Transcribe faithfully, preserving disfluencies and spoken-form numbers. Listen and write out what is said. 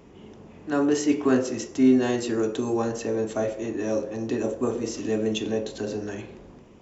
Number sequence IS T nine Zero two one seven five eight L and Date of birth IS eleven July two thousand nine